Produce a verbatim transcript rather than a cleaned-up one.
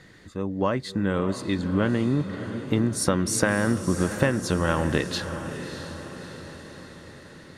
The white nose is running in some sand with a fence around it.